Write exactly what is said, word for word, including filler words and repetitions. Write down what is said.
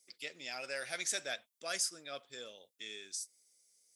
get me out of there. Having said that, bicycling uphill is